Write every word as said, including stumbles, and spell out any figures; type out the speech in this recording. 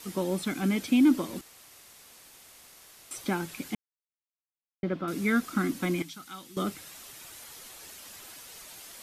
The goals are unattainable. Stuck and about your current financial outlook.